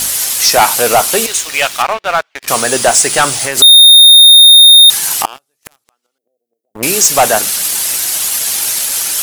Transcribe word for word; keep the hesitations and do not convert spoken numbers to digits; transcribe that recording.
شهر رقه سوریه قرار دارد که شامل دست کم هزار از شهروندان نیست و در